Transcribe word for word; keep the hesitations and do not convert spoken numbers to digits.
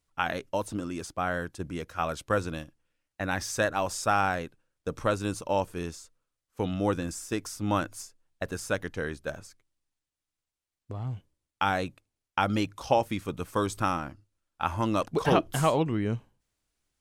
I ultimately aspired to be a college president. And I sat outside the president's office for more than six months at the secretary's desk. Wow. I I made coffee for the first time. I hung up coats. How, how old were you?